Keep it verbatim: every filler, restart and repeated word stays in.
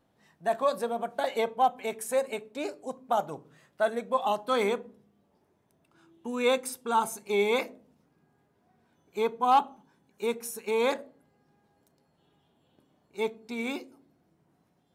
দেখো যে ব্যাপারটা এফ অফ এক্স এর একটি উৎপাদক, তাহলে লিখবো অতএব two x plus A F of x এর একটি